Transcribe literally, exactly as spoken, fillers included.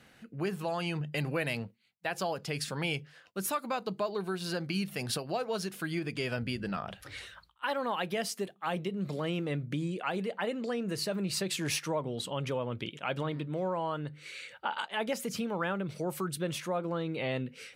with volume and winning. That's all it takes for me. Let's talk about the Butler versus Embiid thing. So what was it for you that gave Embiid the nod? I don't know. I guess that I didn't blame Embiid. I, I didn't blame the seventy-sixers struggles on Joel Embiid. I blamed it more on, I, I guess, the team around him. Horford's been struggling, and